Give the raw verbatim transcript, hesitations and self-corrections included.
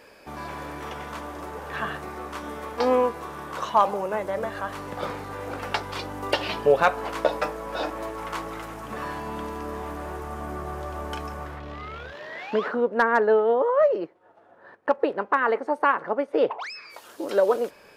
ค่ะอืมขอหมูหน่อยได้ไหมคะหมูครับไม่คืบหน้าเลยกะปิน้ำปลาเลยก็สะสาดเขาไปสิแล้ววันนี้